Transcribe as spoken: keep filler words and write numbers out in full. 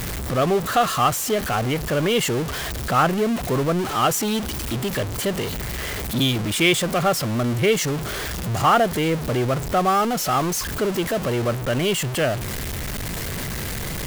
प्रमुखहास्यकार्यक्रमेषु कार्यं कुर्वन् आसीत् इति कथ्यते, ये विशेषतः सम्बन्धेषु, भारते परिवर्तमानसांस्कृतिकपरिवर्तनेषु च